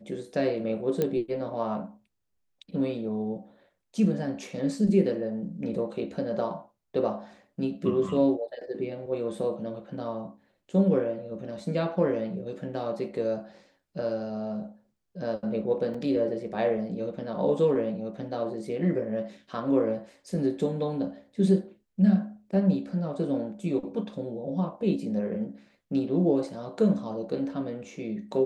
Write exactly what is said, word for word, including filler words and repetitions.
就是在美国这边的话，因为有基本上全世界的人你都可以碰得到，对吧？你比如说我在这边，我有时候可能会碰到中国人，也会碰到新加坡人，也会碰到这个呃呃美国本地的这些白人，也会碰到欧洲人，也会碰到这些日本人、韩国人，甚至中东的。就是那当你碰到这种具有不同文化背景的人，你如果想要更好的跟他们去沟